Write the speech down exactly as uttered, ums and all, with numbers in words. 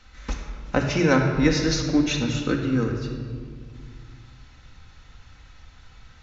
афина если скучно что делать